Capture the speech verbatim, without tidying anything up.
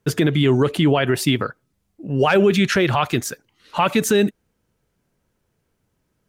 is going to be a rookie wide receiver. Why would you trade Hawkinson? Hawkinson